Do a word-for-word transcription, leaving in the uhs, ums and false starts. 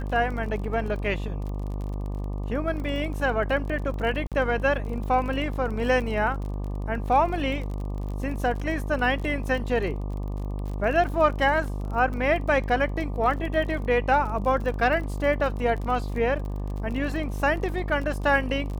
time and a given location. Human beings have attempted to predict the weather informally for millennia and formally since at least the nineteenth century. Weather forecasts are made by collecting quantitative data about the current state of the atmosphere and using scientific understanding